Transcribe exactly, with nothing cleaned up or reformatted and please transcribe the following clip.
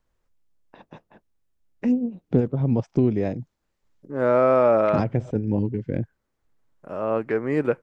واحد مسطول يعني. اه. عكس الموقف يعني. اه جميلة.